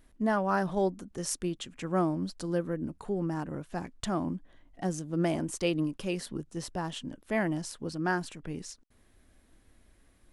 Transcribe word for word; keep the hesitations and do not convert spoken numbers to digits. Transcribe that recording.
Now I hold that this speech of Jerome's, delivered in a cool matter-of-fact tone, as of a man stating a case with dispassionate fairness, was a masterpiece.